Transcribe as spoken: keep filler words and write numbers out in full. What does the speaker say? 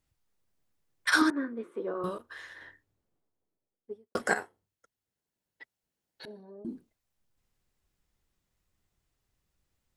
そうなんですよ。冬とか。うん。